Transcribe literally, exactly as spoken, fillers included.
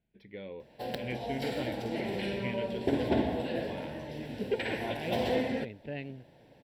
to go. And as soon as I opened it, Hannah just wow. Same thing.